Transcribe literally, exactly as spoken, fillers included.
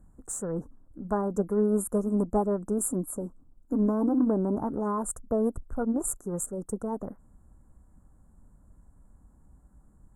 luxury, by degrees getting the better of decency, the men and women at last bathed promiscuously together.